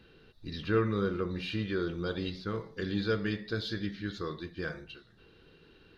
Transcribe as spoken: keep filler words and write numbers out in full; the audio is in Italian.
Il giorno dell'omicidio del marito, Elisabetta si rifiutò di piangere.